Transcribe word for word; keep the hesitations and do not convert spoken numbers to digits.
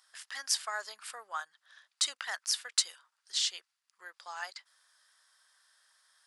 Fivepence farthing for one, twopence for two, the sheep replied.